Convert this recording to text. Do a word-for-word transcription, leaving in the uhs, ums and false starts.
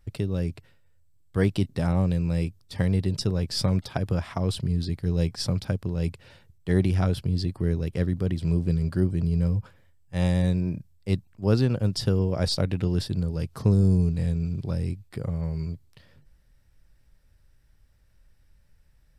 I could like break it down and like turn it into like some type of house music or like some type of like dirty house music where like everybody's moving and grooving, you know. And it wasn't until I started to listen to like Clune and like um